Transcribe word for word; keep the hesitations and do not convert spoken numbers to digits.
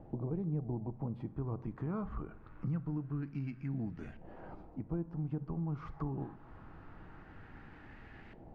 Говоря, не было бы Понтия Пилата и Каиафы, не было бы и Иуды. И поэтому я думаю, что